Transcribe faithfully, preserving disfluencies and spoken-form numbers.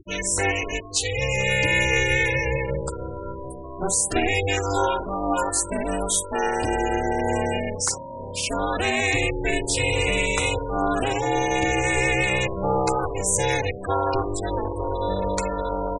Misericórdia, mostrei logo aos teus pés, chorei, pedi, implorei por misericórdia.